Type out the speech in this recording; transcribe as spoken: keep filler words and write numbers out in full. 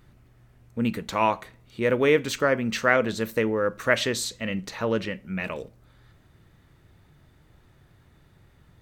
When he could talk, he had a way of describing trout as if they were a precious and intelligent metal.